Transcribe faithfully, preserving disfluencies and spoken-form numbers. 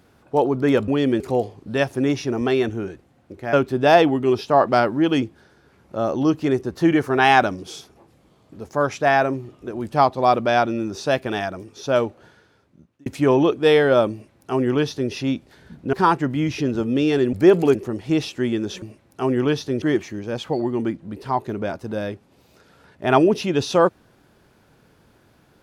what would be a biblical definition of manhood. Okay? So today we're going to start by really uh, looking at the two different Adams. The first Adam that we've talked a lot about, and then the second Adam. So if you'll look there um, on your listing sheet, the contributions of men and biblical from history in the on your listing scriptures. That's what we're going to be, be talking about today. And I want you to circle